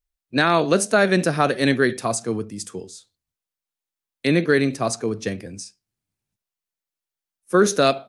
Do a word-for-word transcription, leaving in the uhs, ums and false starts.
Now let's dive into how to integrate Tosca with these tools. Integrating Tosca with Jenkins. First up,